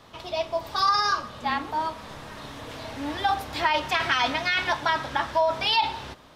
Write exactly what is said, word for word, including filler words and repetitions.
khi đây cô phong chạm bọc lúc thầy trả hải nó ngăn được bao tụi đã cô tiết